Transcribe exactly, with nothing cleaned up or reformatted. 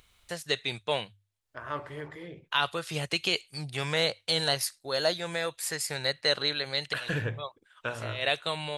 de ping pong. Ah, ok, ok. Ah, pues fíjate que yo me, en la escuela yo me obsesioné terriblemente en el ping pong. O sea, Ajá. era como